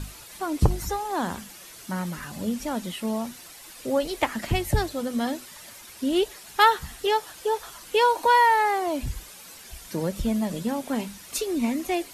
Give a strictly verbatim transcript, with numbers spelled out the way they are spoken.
放轻松了，妈妈微笑着说。我一打开厕所的门，咦啊，妖妖妖怪！昨天那个妖怪竟然在